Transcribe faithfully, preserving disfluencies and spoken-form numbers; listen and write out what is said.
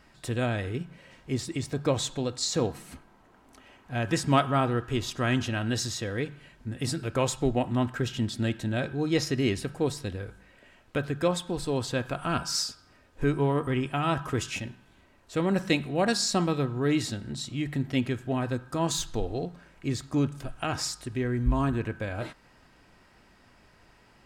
today is, is the gospel itself. Uh, this might rather appear strange and unnecessary. Isn't the gospel what non-Christians need to know? Well, yes, it is. Of course they do. But the gospel's also for us who already are Christian. So I want to think, what are some of the reasons you can think of why the gospel is good for us to be reminded about?